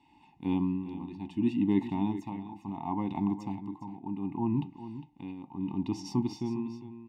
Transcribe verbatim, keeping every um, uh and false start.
Ähm, weil ich natürlich eBay Kleinanzeigen auch von der Arbeit angezeigt bekomme und, und, und. Äh, und, und das ist so ein bisschen